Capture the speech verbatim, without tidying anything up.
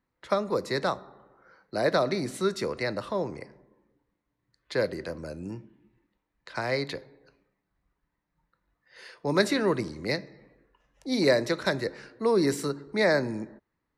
穿过街道，来到丽思酒店的后面。这里的门开着，我们进入里面，一眼就看见路易斯面